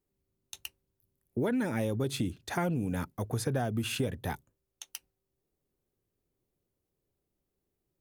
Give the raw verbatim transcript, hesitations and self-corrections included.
Wannan ayaba ce ta nuna a kusa da bishiyarta.